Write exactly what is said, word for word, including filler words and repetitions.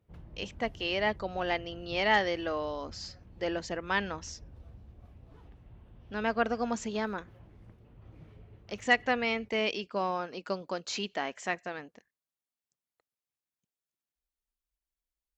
esta que era como la niñera de los de los hermanos. No me acuerdo cómo se llama. Exactamente, y con y con Conchita, exactamente.